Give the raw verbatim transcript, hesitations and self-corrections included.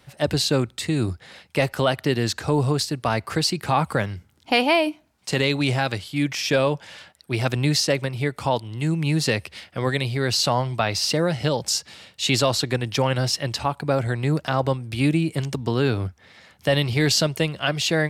Episode two, Get Collected, is co-hosted by Chrissy Cochran. Hey, hey. Today we have a huge show. We have a new segment here called New Music, and we're going to hear a song by Sarah Hiltz. She's also going to join us and talk about her new album, Beauty in the Blue. Then in Here's Something, I'm sharing